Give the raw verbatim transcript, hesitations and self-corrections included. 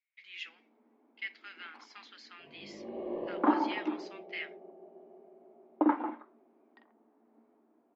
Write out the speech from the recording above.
Dijon, quatre-vingts cent soixante-dix, à Rosières-en-Santerre.